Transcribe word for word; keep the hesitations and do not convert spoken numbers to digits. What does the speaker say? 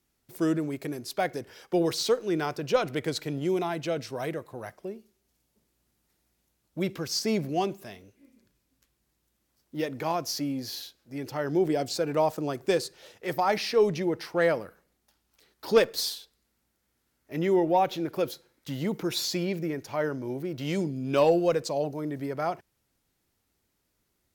fruit and we can inspect it, but we're certainly not to judge, because can you and I judge right or correctly? We perceive one thing, yet God sees the entire movie. I've said it often like this. If I showed you a trailer, clips, and you were watching the clips, do you perceive the entire movie? Do you know what it's all going to be about?